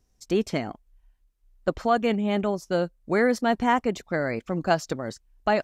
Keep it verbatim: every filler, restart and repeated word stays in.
detail. The plugin handles the "Where is my package?" query from customers by